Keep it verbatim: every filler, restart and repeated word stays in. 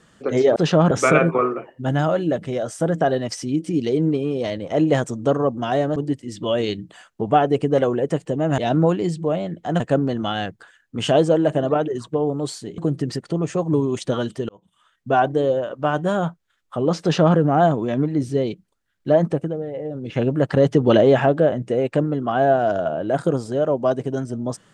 ده هي شهر بلد اثرت. ولا؟ ما انا هقول لك، هي اثرت على نفسيتي، لان ايه يعني، قال لي هتتدرب معايا مده اسبوعين، وبعد كده لو لقيتك تمام يا عم قول اسبوعين انا هكمل معاك. مش عايز اقول لك، انا بعد اسبوع ونص كنت مسكت له شغل واشتغلت له. بعد بعدها خلصت شهر معاه ويعمل لي ازاي؟ لا انت كده بقى ايه، مش هجيب لك راتب ولا اي حاجه، انت ايه كمل معايا لاخر الزياره وبعد كده انزل مصر.